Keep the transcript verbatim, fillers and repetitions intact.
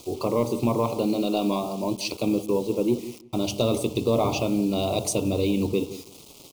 وقررت في مره واحده ان انا لا ما ما كنتش اكمل في الوظيفه دي، انا اشتغل في التجاره عشان اكسب ملايين وكده.